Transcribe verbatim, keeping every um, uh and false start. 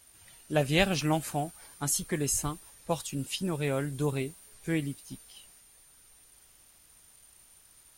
La Vierge, l'Enfant, ainsi que les saints portent une fine auréole dorée, peu elliptique.